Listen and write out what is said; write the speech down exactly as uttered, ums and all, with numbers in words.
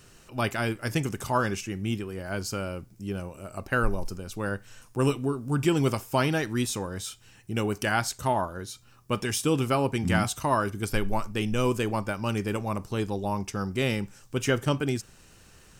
like I, I think of the car industry immediately as a, you know, a, a parallel to this, where we're, we're we're dealing with a finite resource, you know, with gas cars, but they're still developing mm-hmm. gas cars because they want they know they want that money. They don't want to play the long-term game. But you have companies